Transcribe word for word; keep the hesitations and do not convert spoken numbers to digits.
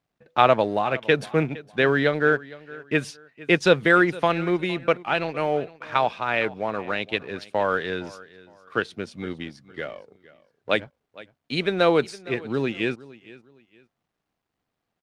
out of a lot of kids when they were younger. It's it's a very fun movie, but I don't know how high I'd want to rank it as far as Christmas movies go. Like, even though it's it really is